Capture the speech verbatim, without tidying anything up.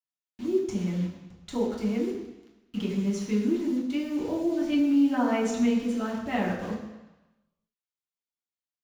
Read to him, talk to him, give him his food, and do all that in me lies to make his life bearable.